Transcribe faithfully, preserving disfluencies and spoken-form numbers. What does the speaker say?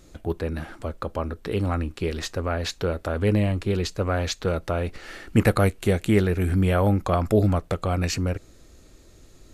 kuten vaikkapa nyt englanninkielistä väestöä tai venäjänkielistä väestöä tai mitä kaikkia kieliryhmiä onkaan, puhumattakaan esimerkiksi